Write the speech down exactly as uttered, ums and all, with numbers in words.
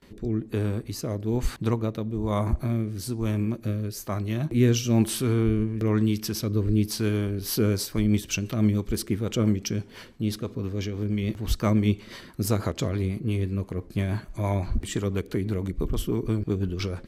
Pól i sadów. Droga ta była w złym stanie. Jeżdżąc rolnicy, sadownicy ze swoimi sprzętami, opryskiwaczami czy niskopodwoziowymi wózkami zahaczali niejednokrotnie o środek tej drogi. Po prostu były duże